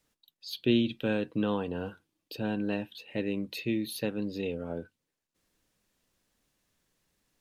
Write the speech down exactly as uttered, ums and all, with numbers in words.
Speedbird Niner, turn left heading two seven zero.